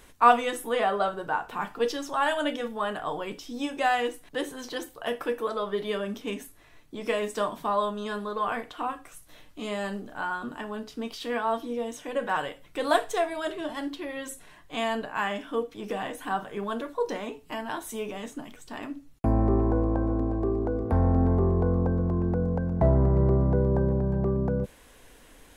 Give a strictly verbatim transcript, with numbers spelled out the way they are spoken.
Obviously, I love the backpack, which is why I want to give one away to you guys. This is just a quick little video in case you guys don't follow me on Little Art Talks, and um, I wanted to make sure all of you guys heard about it. Good luck to everyone who enters, and I hope you guys have a wonderful day, and I'll see you guys next time.